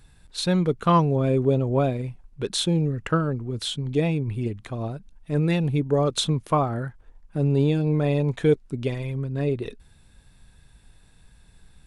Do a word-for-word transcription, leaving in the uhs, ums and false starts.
Simba Kongwe went away, but soon returned with some game he had caught, and then he brought some fire, and the young man cooked the game and ate it.